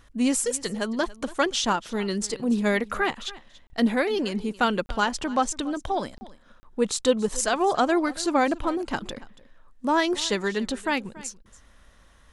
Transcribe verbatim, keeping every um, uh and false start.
The assistant had left the front shop for an instant when he heard a crash, and hurrying in he found a plaster bust of Napoleon, which stood with several other works of art upon the counter, lying shivered into fragments.